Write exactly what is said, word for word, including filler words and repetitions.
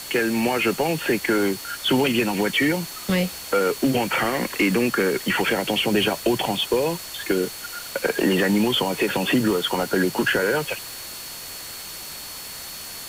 qu'elle, moi je pense, c'est que souvent ils viennent en voiture oui. euh, ou en train, et donc euh, il faut faire attention déjà au transport, parce que euh, les animaux sont assez sensibles à ce qu'on appelle le coup de chaleur.